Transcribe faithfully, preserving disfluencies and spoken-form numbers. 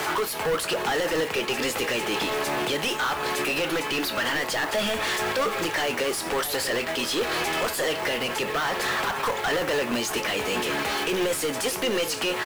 कुछ स्पोर्ट्स के अलग अलग कैटेगरीज दिखाई देगी। यदि आप क्रिकेट में टीम्स बनाना चाहते हैं तो दिखाए गए स्पोर्ट्स को सेलेक्ट कीजिए और सेलेक्ट करने के बाद आपको अलग अलग मैच दिखाई देंगे। इनमें से जिस भी मैच के